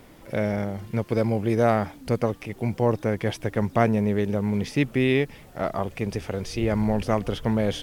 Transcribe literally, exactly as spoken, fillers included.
Eh, no podem oblidar tot el que comporta aquesta campanya a nivell del municipi, eh, el que ens diferencia amb molts altres, com és